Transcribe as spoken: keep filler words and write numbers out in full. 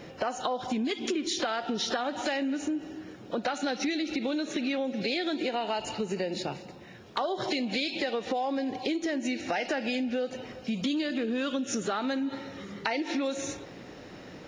dass auch die Mitgliedstaaten stark sein müssen und dass natürlich die Bundesregierung während ihrer Ratspräsidentschaft auch den Weg der Reformen intensiv weitergehen wird. Die Dinge gehören zusammen. Einfluss